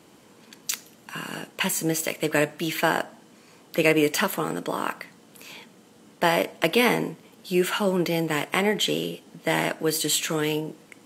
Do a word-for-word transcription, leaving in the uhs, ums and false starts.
uh, pessimistic. They've got to beef up. They got to be the tough one on the block. But again, you've honed in that energy that was destroying